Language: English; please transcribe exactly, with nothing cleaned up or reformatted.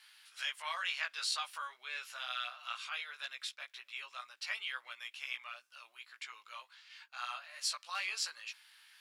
they've already had to suffer with uh, a higher than expected yield on the ten-year when they came a, a week or two ago. Uh, supply is an issue.